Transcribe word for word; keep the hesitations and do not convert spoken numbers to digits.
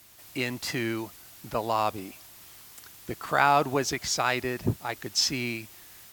into the lobby. The crowd was excited. I could see